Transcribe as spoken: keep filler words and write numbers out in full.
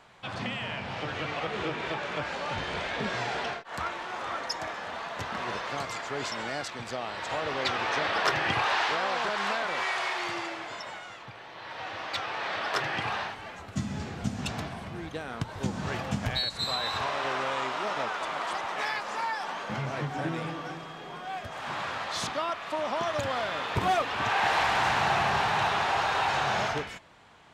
Left hand. Look at the concentration in Askin's eyes. Hardaway with a jumper. Well, it doesn't matter. Three down. Oh, great pass by Hardaway. What a touch by Penny. Scott for Hardaway. Whoa.